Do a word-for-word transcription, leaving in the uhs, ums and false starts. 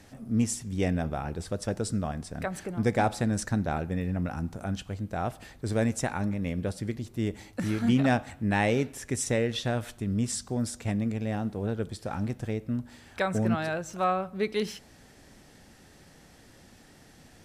Miss Vienna-Wahl, das war zweitausendneunzehn. Ganz genau. Und da gab es einen Skandal, wenn ich den einmal ansprechen darf. Das war nicht sehr angenehm. Da hast du wirklich die, die Wiener Neidgesellschaft, die Missgunst kennengelernt, oder? Da bist du angetreten. Ganz und genau, ja. Es war wirklich